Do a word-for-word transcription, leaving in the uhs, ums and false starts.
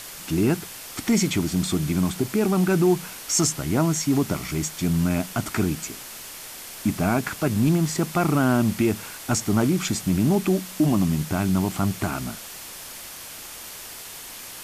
лет в тысяча восемьсот девяносто первом году состоялось его торжественное открытие. Итак, поднимемся по рампе, остановившись на минуту у монументального фонтана.